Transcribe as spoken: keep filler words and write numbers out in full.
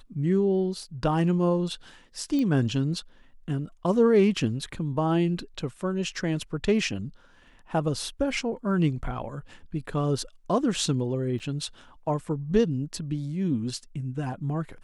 mules, dynamos, steam engines, and other agents combined to furnish transportation have a special earning power because other similar agents are forbidden to be used in that market.